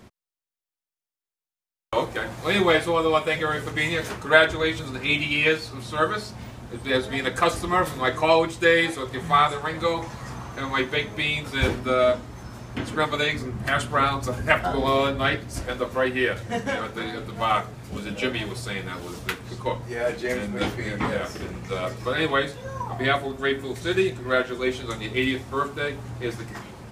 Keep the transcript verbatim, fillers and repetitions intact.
Okay. Well, anyway, so I want to thank everybody for being here. Congratulations on eighty years of service. As being a customer from my college days with your father Ringo, and my baked beans and uh, scrambled eggs and hash browns. I have to go all at night. End up right here, you know, at the at the bar. Was it Jimmy was saying that was the, the cook? Yeah, James McPhee. Uh, yes. Yeah. And, uh, but anyways, on behalf of Grapeville City, congratulations on your eightieth birthday. Here's the